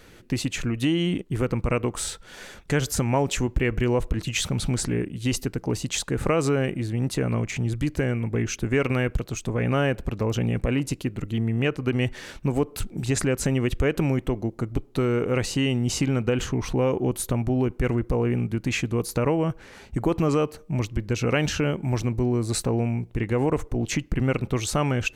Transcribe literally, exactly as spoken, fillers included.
тысяч людей, и в этом парадокс. Кажется, мало чего приобрела в политическом смысле. Есть эта классическая фраза, извините, она очень избитая, но боюсь, что верная, про то, что война — это продолжение политики другими методами. Но вот если оценивать по этому итогу, как будто Россия не сильно дальше ушла от Стамбула первой половины две тысячи двадцать второго, и год назад, может быть, даже раньше, можно было за столом переговоров получить примерно то же самое, что